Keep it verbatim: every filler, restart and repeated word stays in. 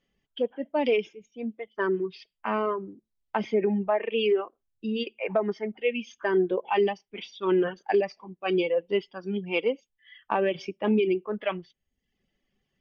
¿Qué te parece si empezamos a, mm, hacer un barrido y eh, vamos entrevistando a las personas, a las compañeras de estas mujeres, a ver si también encontramos